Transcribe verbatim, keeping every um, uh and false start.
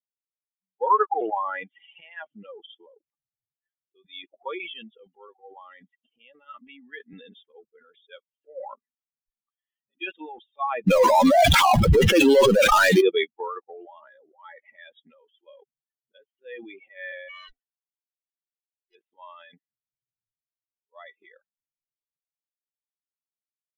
Vertical lines have no slope. So the equations of vertical lines cannot be written in slope-intercept form. And just a little side note on that topic. Let's take a look at that idea of a vertical line and why it has no slope. Let's say we have this line right here.